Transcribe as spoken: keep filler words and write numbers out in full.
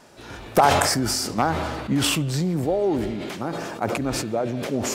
táxis, né? Isso desenvolve, né, aqui na cidade um consumo